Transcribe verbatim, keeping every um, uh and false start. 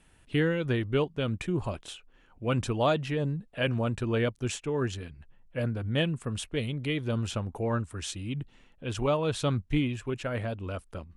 Here they built them two huts, one to lodge in and one to lay up their stores in, and the men from Spain gave them some corn for seed, as well as some peas which I had left them.